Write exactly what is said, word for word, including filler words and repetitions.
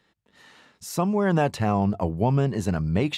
Somewhere in that town, a woman is in a makeshift